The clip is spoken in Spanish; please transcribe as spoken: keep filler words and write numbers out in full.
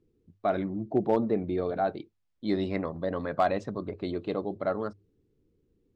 para un cupón de envío gratis. Y yo dije, no, hombre, no me parece porque es que yo quiero comprar una